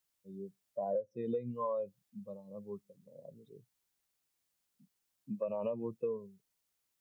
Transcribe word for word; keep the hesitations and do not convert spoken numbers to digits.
ये पैरासेलिंग और banana boat करना है यार मुझे। बनाना बोट तो